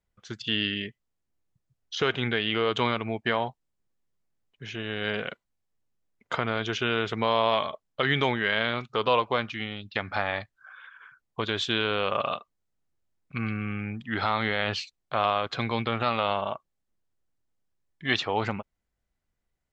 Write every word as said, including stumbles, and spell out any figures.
自己设定的一个重要的目标，就是可能就是什么呃运动员得到了冠军奖牌，或者是嗯宇航员是呃成功登上了月球什么的。